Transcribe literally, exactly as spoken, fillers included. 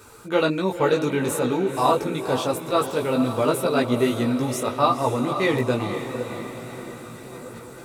ಗಳನ್ನು ಹೊಡೆದುರುಳಿಸಲು ಆಧುನಿಕ ಶಸ್ತ್ರಾಸ್ತ್ರಗಳನ್ನು ಬಳಸಲಾಗಿದೆ ಎಂದೂ ಸಹ ಅವನು ಹೇಳಿದನು.